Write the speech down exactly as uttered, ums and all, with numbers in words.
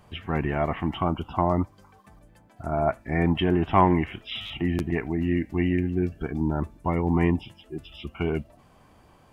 this radiator from time to time. Uh, and Jelutong, if it's easy to get where you where you live, then um, by all means, it's, it's a superb